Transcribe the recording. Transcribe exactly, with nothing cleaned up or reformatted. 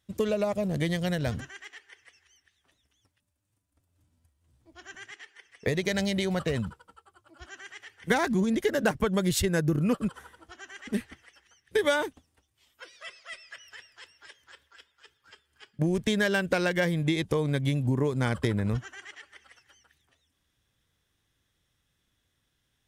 Tulala ka na, ganyan ka na lang. Pwede ka nang hindi umattend. Gago, hindi ka na dapat maging senador nun. Diba? Buti na lang talaga hindi ito ang naging guro natin, ano?